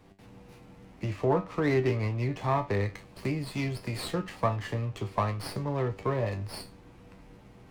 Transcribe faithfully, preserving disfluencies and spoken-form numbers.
Before creating a new topic, please use the search function to find similar threads.